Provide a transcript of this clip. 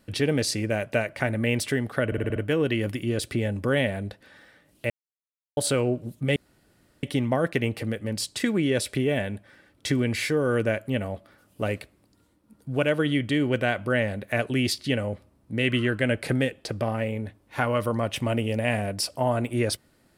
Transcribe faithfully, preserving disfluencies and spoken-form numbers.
legitimacy, that that kind of mainstream credibility of the E S P N brand, and also make, making marketing commitments to E S P N to ensure that, you know, like whatever you do with that brand, at least, you know, maybe you're going to commit to buying however much money in ads on E S